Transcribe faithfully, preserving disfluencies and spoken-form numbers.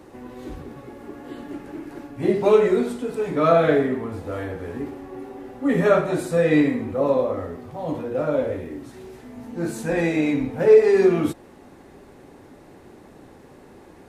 People used to think I was diabetic. We have the same dark, haunted eyes, the same pale